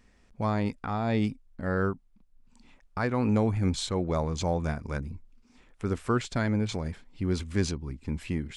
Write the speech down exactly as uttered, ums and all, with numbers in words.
Why, I, er, I don't know him so well as all that, Letty. For the first time in his life, he was visibly confused.